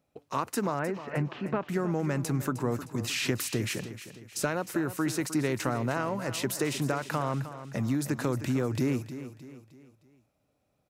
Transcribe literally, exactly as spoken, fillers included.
Optimize and keep up your momentum for growth with ShipStation. Sign up for your free sixty day trial now at ShipStation dot com and use the code P O D.